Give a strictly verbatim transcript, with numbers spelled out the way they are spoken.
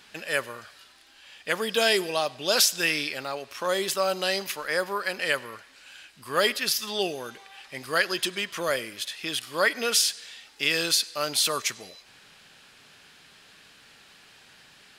and ever. Every day will I bless thee, and I will praise thy name forever and ever. Great is the Lord, and greatly to be praised. His greatness is unsearchable.